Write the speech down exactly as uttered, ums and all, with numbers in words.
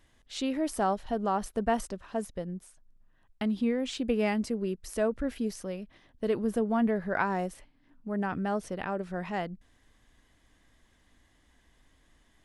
She herself had lost the best of husbands, and here she began to weep so profusely that it was a wonder her eyes were not melted out of her head.